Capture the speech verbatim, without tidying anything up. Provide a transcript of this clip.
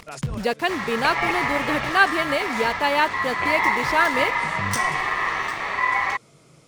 जखन बिना कोनो दुर्घटना भेने यातायात प्रत्येक दिशा में